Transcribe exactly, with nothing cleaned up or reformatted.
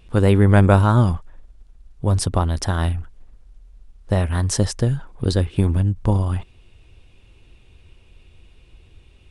Will they remember how, once upon a time, their ancestor was a human boy?